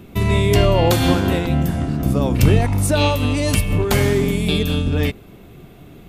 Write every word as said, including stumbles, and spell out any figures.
In the opening, the victim is prayed.